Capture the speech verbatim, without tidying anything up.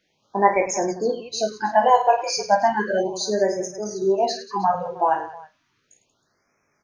En aquest sentit, Softcatalà ha participat en la traducció de gestors lliures com el Drupal.